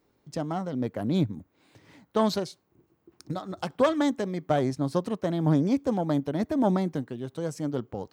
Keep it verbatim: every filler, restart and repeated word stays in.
más del mecanismo. Entonces, no, no, actualmente en mi país, nosotros tenemos en este momento, en este momento en que yo estoy haciendo el podcast,